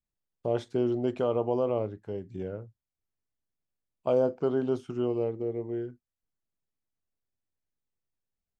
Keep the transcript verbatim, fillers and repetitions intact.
Taş devrindeki arabalar harikaydı ya. Ayaklarıyla sürüyorlardı arabayı.